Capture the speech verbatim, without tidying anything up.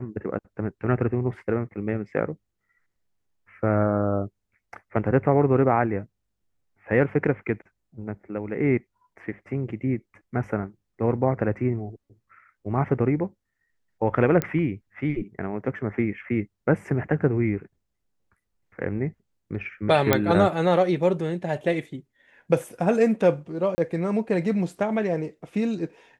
بتبقى تمانية وتلاتين ونص تقريبا في المية من سعره. ف... فانت هتدفع برضه ربا عالية. فهي الفكرة في كده، انك لو لقيت خمستاشر جديد مثلا اللي هو اربعة وتلاتين و... ومعاه في ضريبة، هو خلي بالك فيه فيه انا ما قلتلكش ما فيش فيه، بس محتاج تدوير. فاهمني؟ مش مش فاهمك. ال... انا انا رايي برضو ان انت هتلاقي فيه. بس هل انت برايك ان انا ممكن اجيب مستعمل؟ يعني في ال...